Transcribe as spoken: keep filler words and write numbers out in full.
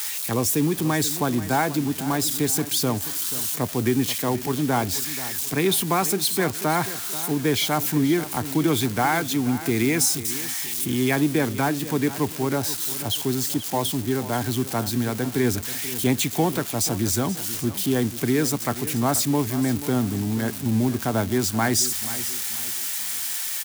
Elas têm muito mais qualidade e muito mais percepção para poder identificar oportunidades. Para isso, basta despertar ou deixar fluir a curiosidade, o interesse e a liberdade de poder propor as, as coisas que possam vir a dar resultados imediatos da empresa. E a gente conta com essa visão, porque a empresa, para continuar se movimentando num, num mundo cada vez mais